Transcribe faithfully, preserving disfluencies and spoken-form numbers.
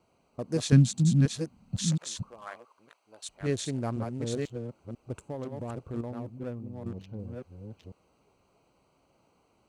At this instance, it's piercing the madness, but followed by prolonged groaning.